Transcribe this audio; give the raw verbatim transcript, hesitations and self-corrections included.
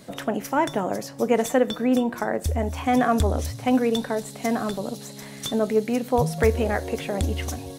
twenty-five dollars, we'll get a set of greeting cards and ten envelopes, ten greeting cards, ten envelopes, and there'll be a beautiful spray paint art picture on each one.